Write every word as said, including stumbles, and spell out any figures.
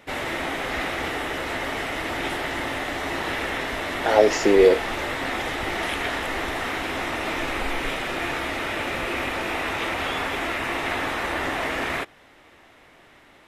Ay, sí, veo.